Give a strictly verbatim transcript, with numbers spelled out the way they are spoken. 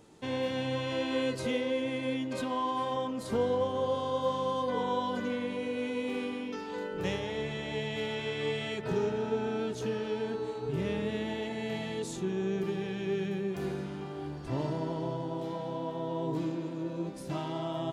진정 소원이 내 구주 예수를 더욱 사